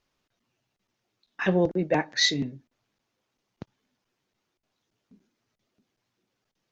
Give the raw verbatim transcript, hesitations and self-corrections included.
I will be back soon.